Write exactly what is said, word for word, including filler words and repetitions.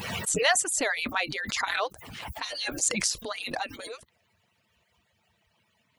It's necessary, my dear child, Adams explained, unmoved.